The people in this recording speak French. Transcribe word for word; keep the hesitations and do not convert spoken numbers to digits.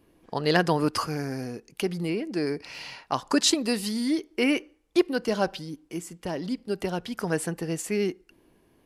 On est là dans votre euh, cabinet de alors, coaching de vie et hypnothérapie. Et c'est à l'hypnothérapie qu'on va s'intéresser